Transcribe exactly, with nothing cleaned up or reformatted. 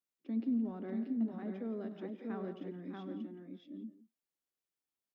drinking water, drinking and water, hydroelectric, hydroelectric power generation. Power generation.